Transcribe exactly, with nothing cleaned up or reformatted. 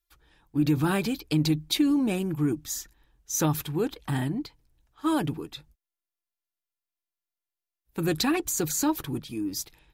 We divide it into two main groups, softwood and hardwood. For the types of softwood used,